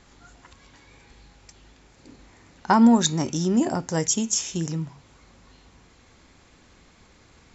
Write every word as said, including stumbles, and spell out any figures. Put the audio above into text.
а можно ими оплатить фильм